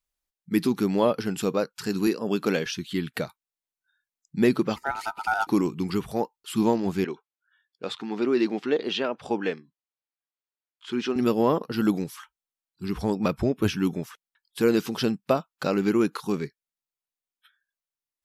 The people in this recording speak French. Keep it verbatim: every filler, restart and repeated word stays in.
Mettons que moi, je ne sois pas très doué en bricolage, ce qui est le cas. Mais que par contre, c'est pas écolo, donc je prends souvent mon vélo. Lorsque mon vélo est dégonflé, j'ai un problème. Solution numéro un, je le gonfle. Je prends donc ma pompe et je le gonfle. Cela ne fonctionne pas car le vélo est crevé.